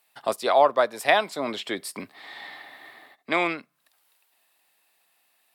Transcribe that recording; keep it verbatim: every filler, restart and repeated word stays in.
als die Arbeit des Herrn zu unterstützen. Nun,